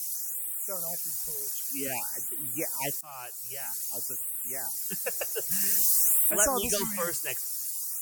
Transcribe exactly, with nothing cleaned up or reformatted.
Don't act as foolish. Yeah, yeah. I thought, yeah, I was just, yeah. Let me go first next.